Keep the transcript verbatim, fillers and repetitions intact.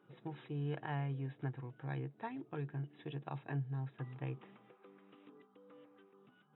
smoothie uh, use never provided time, or you can switch it off and now set date.